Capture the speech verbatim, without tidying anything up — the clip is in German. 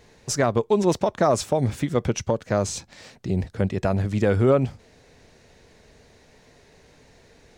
Ausgabe unseres Podcasts vom Fever Pitch Podcast. Den könnt ihr dann wieder hören.